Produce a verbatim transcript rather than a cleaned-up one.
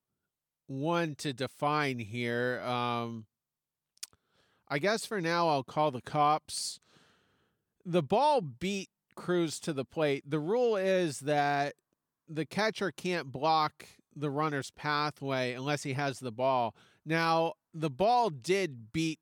one to define here. Um, I guess for now I'll call the cops. The ball beat Cruz to the plate. The rule is that the catcher can't block the runner's pathway unless he has the ball. Now, the ball did beat